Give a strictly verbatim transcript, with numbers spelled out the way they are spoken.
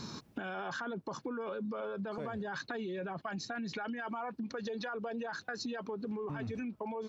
خلک په خپل دغه باندې اخته دي د افغانستان اسلامي امارت په جنجال باندې اخته سي یا په مهاجرین په موضوع